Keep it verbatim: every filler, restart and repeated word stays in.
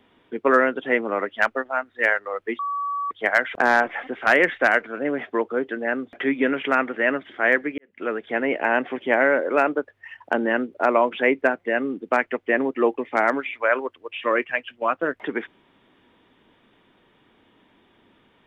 We pull around the time a lot of camper vans here and a lot of beach cars. Uh, the fire started anyway, broke out, and then two units landed then of the fire brigade, Letterkenny and Fulcara landed, and then alongside that then, they backed up then with local farmers as well, with, with slurry tanks of water to be